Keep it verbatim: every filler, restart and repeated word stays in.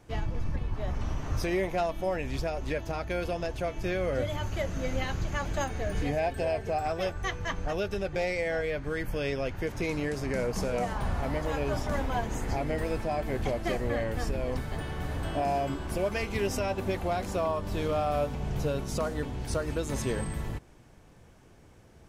Yeah, it was pretty good. So you're in California. Did you have, did you have tacos on that truck too, or? You have to, you have to have tacos. You have to have tacos. I lived, I lived in the Bay Area briefly, like fifteen years ago. So yeah, I remember those. Are a must. I remember the taco trucks everywhere. So, um, so what made you decide to pick Waxhaw to uh, to start your start your business here?